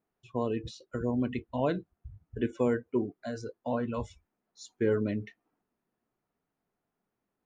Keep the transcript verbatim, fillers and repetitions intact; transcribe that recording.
for its aromatic oil, referred to as oil of spearmint.